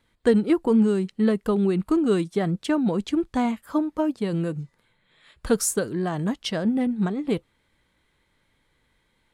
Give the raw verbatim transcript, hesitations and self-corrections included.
Tình yêu của người, lời cầu nguyện của người dành cho mỗi chúng ta không bao giờ ngừng. Thực sự là nó trở nên mãnh liệt.